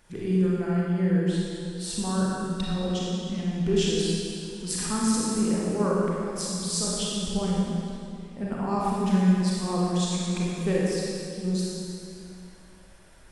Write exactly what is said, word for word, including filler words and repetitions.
The eight or nine years, smart, intelligent, and ambitious, was constantly at work at some such employment, and often during his father's drunken fits, he was